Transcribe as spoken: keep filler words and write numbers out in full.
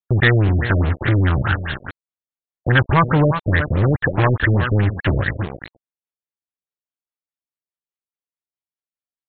days of his pre-life. An apocalyptic, life-altering story.